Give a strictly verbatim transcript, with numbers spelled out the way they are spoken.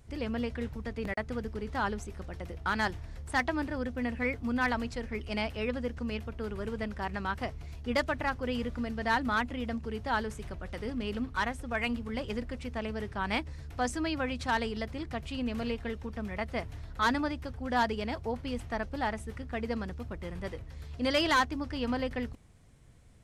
எம்எல்ஏக்கள் கூட்டத்தை நடத்துவது குறித்து ஆலோசிக்கப்பட்டது. ஆனால் சட்டமன்ற உறுப்பினர்கள், முன்னாள் அமைச்சர்கள் என எழுபதற்கும் மேற்பட்டோர் வருவதன் காரணமாக இடப்பற்றாக்குறை இருக்கும் என்பதால் மாற்று இடம் குறித்து ஆலோசிக்கப்பட்டது. மேலும் அரசு வழங்கியுள்ள எதிர்க்கட்சித் தலைவருக்கான பசுமை வழிச்சாலை இல்லத்தில் கட்சியின் எம்எல்ஏக்கள் கூட்டம் நடத்த அனுமதிக்கக்கூடாது என ஓபிஎஸ் தரப்பில் அரசுக்கு கடிதம் அனுப்பப்பட்டிருந்தது. இந்நிலையில் அதிமுக எம்எல்ஏக்கள்